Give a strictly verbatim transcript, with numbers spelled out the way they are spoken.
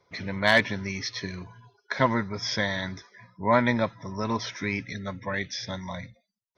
You can imagine these two, covered with sand, running up the little street in the bright sunlight.